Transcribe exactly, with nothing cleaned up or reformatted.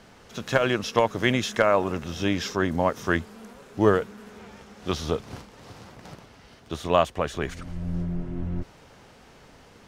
Italian stock of any scale that are disease-free, mite-free, we're it. This is it. This is the last place left.